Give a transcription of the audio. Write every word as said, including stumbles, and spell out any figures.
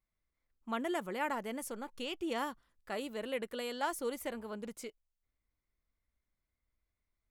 மண்ணுல விளையாடாதேன்னு சொன்னா கேட்டியா? கை விரல் இடுக்குல எல்லாம் சொறி சிரங்கு வந்துடுச்சு.